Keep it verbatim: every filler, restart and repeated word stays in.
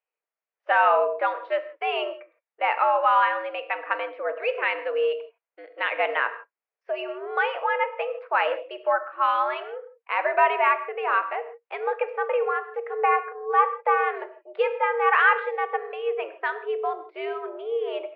So don't just think that, oh, well, I only make them come in two or three times a week. Not good enough. So you might want to think twice before calling everybody back to the office. And look, if somebody wants to come back, let them. Give them that option. That's amazing. Some people do need